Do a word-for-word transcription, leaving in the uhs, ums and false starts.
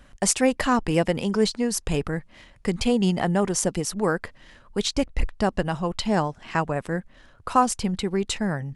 a stray copy of an English newspaper containing a notice of his work, which Dick picked up in a hotel, however, caused him to return.